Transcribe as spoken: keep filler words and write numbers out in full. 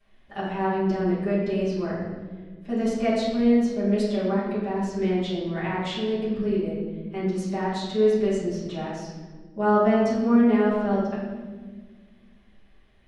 of having done a good day's work, for the sketch plans for Mister Wackerbath's mansion were actually completed and dispatched to his business address, while Ventimore now felt a